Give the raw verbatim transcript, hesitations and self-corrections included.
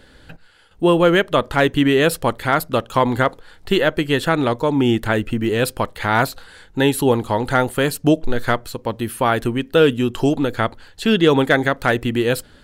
ดับเบิลยู ดับเบิลยู ดับเบิลยู ดอท ไทย พี บี เอส พอดแคสต์ ดอท คอม ครับที่แอปพลิเคชันเราก็มี Thai พี บี เอส Podcast ในส่วนของทาง Facebook นะครับ Spotify Twitter YouTube นะครับชื่อเดียวเหมือนกันครับ Thai พี บี เอส